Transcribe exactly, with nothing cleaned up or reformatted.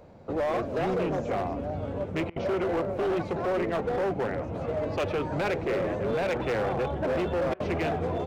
union job, making sure that we're fully supporting our programs, such as Medicaid and Medicare, that people in Michigan